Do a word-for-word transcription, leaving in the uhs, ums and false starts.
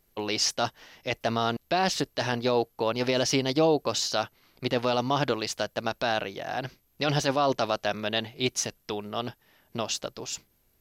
mahdollista, että mä oon päässyt tähän joukkoon ja vielä siinä joukossa, miten voi olla mahdollista, että mä pärjään. Niin onhan se valtava tämmöinen itsetunnon nostatus.